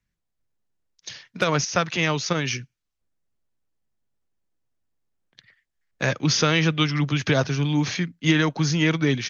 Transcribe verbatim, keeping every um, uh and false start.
Então, mas você sabe quem é o Sanji? É, o Sanji é dos grupos de piratas do Luffy e ele é o cozinheiro deles.